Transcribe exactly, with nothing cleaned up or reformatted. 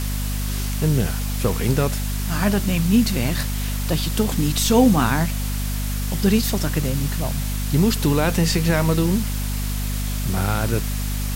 En uh, zo ging dat. Maar dat neemt niet weg dat je toch niet zomaar op de Rietveld Academie kwam. Je moest toelatingsexamen doen. Maar dat